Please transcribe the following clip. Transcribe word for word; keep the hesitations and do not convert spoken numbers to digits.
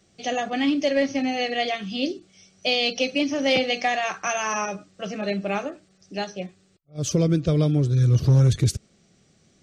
Tras las buenas intervenciones de Bryan Gil, eh, ¿qué piensas de, de cara a la próxima temporada? Gracias. Solamente hablamos de los jugadores que están.